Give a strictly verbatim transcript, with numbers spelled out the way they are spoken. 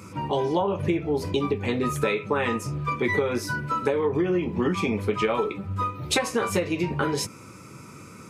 a lot of people's Independence Day plans because they were really rooting for Joey. Chestnut said he didn't understand